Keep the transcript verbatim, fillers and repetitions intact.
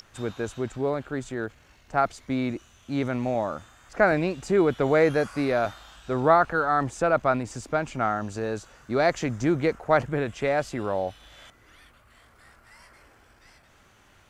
with this, which will increase your top speed even more. It's kind of neat too with the way that the uh, the rocker arm setup on these suspension arms is. You actually do get quite a bit of chassis roll.